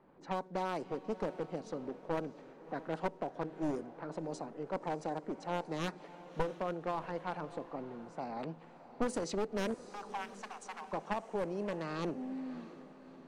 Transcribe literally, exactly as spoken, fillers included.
ชอบได้เหตุที่เกิดเป็นเหตุส่วนบุคคลแต่กระทบต่อคนอื่นทางสโมสรเองก็พร้อมจะรับผิดชอบนะเบื้องต้นก็ให้ค่าทำศพก่อนหนึ่งแสนผู้เสียชีวิตนั้นมีความสนิทสนมกับครอบครัวนี้มานาน